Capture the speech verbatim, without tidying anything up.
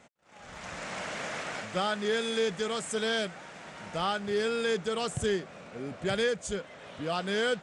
دانييل دي روسي الان، دانييل دي روسي، البيانيتش، بيانيتش